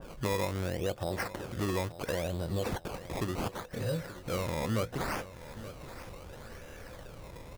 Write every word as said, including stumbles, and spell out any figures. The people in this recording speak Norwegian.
når en japansk bulant og en norsk turist ja, møtes.